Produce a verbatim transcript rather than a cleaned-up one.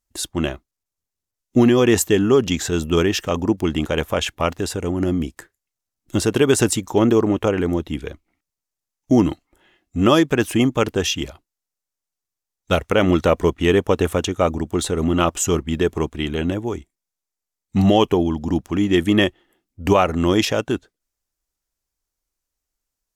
spunea: uneori este logic să-ți dorești ca grupul din care faci parte să rămână mic. Însă trebuie să ții cont de următoarele motive. unu. Noi prețuim părtășia. Dar prea multă apropiere poate face ca grupul să rămână absorbit de propriile nevoi. Motoul grupului devine doar noi și atât.